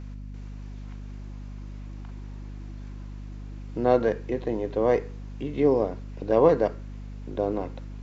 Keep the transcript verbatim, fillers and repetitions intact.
надо это не твои дела, а давай донат.